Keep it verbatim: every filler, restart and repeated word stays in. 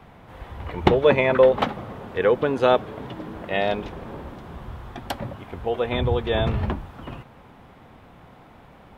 You can pull the handle, it opens up, and you can pull the handle again,